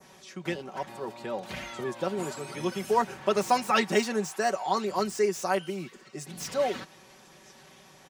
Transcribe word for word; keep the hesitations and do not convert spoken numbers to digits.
to get an up throw kill. So he's definitely what he's going to be looking for. But the Sun Salutation instead on the unsafe side B is still